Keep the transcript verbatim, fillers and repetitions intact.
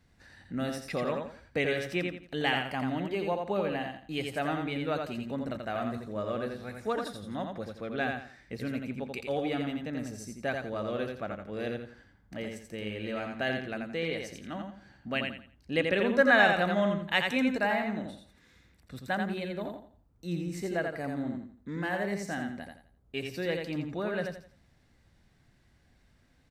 no es choro, pero es que Larcamón llegó a Puebla y estaban viendo a quién contrataban de jugadores refuerzos, ¿no? Pues Puebla es un equipo que obviamente necesita jugadores para poder este, levantar el plantel y así, ¿no? Bueno, le preguntan a Larcamón, ¿a quién traemos? Pues están viendo y dice Larcamón, Madre Santa, estoy aquí en Puebla,